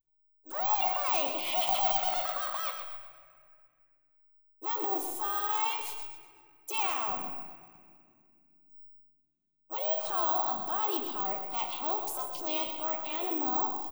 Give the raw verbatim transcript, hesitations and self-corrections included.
Right! Number five, down. What do you call a body part that helps a plant or animal